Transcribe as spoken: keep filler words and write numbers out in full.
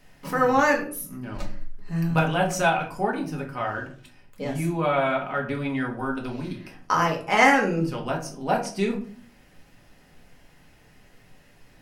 For once. No. But let's, uh, according to the card, yes. you uh, are doing your word of the week. I am. So let's let's do